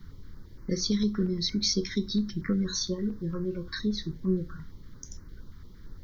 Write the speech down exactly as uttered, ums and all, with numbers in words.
La série connaît un succès critique et commercial et remet l'actrice au premier plan.